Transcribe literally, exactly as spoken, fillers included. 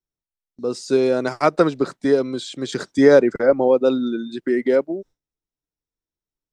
بس يعني حتى مش باختيار، مش مش اختياري، فاهم؟ هو ده اللي الجي بي اي جابه.